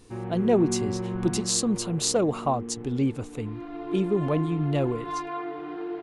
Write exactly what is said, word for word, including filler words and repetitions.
I know it is, but it's sometimes so hard to believe a thing, even when you know it.